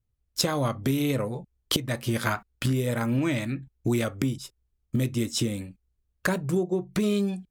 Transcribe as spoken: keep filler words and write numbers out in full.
cawa abiro ki dakika pyera ang'wen wi abic me dyeceng. Ka dwogo piny